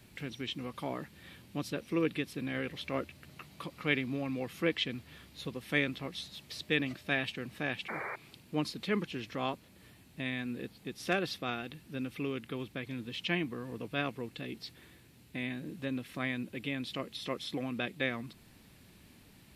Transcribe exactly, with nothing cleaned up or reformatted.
transmission of a car. Once that fluid gets in there, it'll start creating more and more friction, so the fan starts spinning faster and faster. Once the temperatures drop and it, it's satisfied, then the fluid goes back into this chamber, or the valve rotates, and then the fan again starts starts slowing back down.